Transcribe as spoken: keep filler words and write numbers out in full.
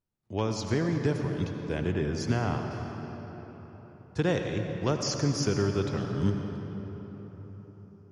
was very different than it is now. Today, let's consider the term